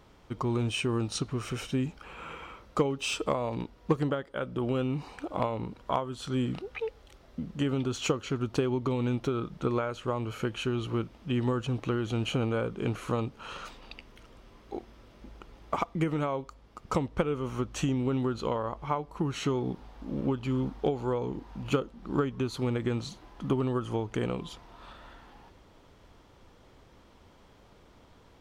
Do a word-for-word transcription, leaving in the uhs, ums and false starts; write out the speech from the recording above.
Medical Insurance Super fifty. Coach, um, looking back at the win, um, obviously given the structure of the table going into the last round of fixtures with the emerging players in Trinidad in front, given how competitive of a team Windwards are, how crucial would you overall ju- rate this win against the Windwards Volcanoes?